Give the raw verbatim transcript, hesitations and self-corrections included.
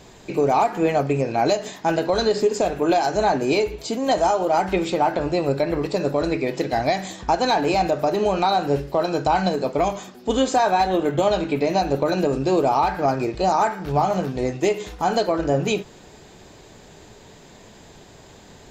ஒரு ஆர்ட் வேணும் அப்படிங்கிறதுனால அந்த குழந்தை சிறுசாக இருக்குள்ள, அதனாலேயே சின்னதாக ஒரு ஆர்டிஃபிஷியல் ஆர்ட்டை வந்து இவங்க கண்டுபிடிச்சி அந்த குழந்தைக்கு வச்சுருக்காங்க. அதனாலேயே அந்த பதிமூணு நாள் அந்த குழந்தை தாண்டினதுக்கப்புறம் புதுசாக வேறு ஒரு டோனர்கிட்டேருந்து அந்த குழந்தை வந்து ஒரு ஆர்ட் வாங்கியிருக்கு. ஆர்ட் வாங்கினதுலேருந்து அந்த குழந்தை வந்து